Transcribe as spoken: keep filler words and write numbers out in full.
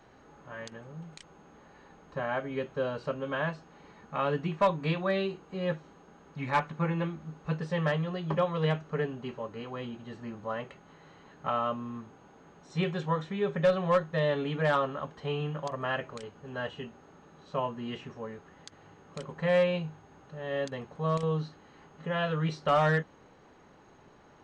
I know. Tab, you get the subnet mask. Uh, the default gateway, if you have to put in them, put this in manually, you don't really have to put in the default gateway. You can just leave it blank. Um, see if this works for you. If it doesn't work, then leave it on obtain automatically, and that should solve the issue for you. Click OK, and then close. You can either restart